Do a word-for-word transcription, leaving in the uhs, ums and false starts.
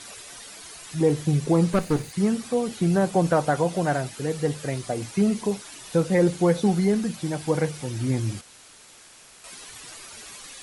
del cincuenta por ciento, China contraatacó con aranceles del treinta y cinco por ciento, entonces él fue subiendo y China fue respondiendo.